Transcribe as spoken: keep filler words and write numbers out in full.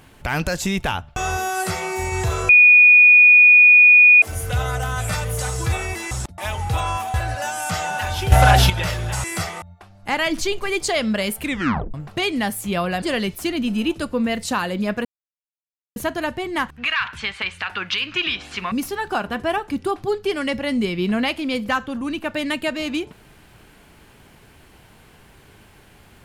tanta acidità. Sta ragazza qui è un po' la cifra acidella. Era il cinque dicembre, scrivo. Penna sia, ho la lezione di diritto commerciale, mi ha prestato la penna. Grazie, sei stato gentilissimo. Mi sono accorta però che tu appunti non ne prendevi. Non è che mi hai dato l'unica penna che avevi?